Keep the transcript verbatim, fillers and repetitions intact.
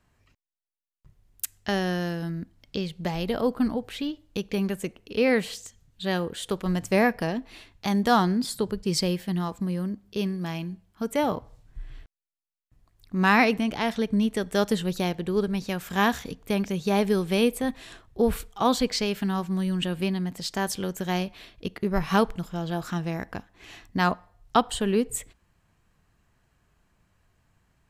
Um, is beide ook een optie. Ik denk dat ik eerst zou stoppen met werken en dan stop ik die zeven komma vijf miljoen in mijn hotel. Maar ik denk eigenlijk niet dat dat is wat jij bedoelde met jouw vraag. Ik denk dat jij wil weten of als ik zeven komma vijf miljoen zou winnen met de staatsloterij, ik überhaupt nog wel zou gaan werken. Nou, absoluut.